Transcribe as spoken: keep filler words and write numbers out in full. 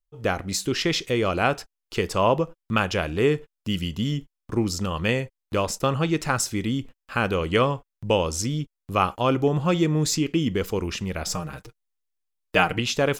در بیست و شش ایالت کتاب، مجله، دیویدی، روزنامه، داستان‌های تصویری، هدایا، بازی و آلبوم‌های موسیقی به فروش می‌رساند. در بیشتر